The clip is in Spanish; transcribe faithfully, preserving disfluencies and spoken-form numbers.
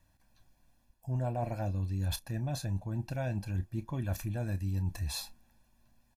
Un alargado diastema se encuentra entre el pico y la fila de dientes.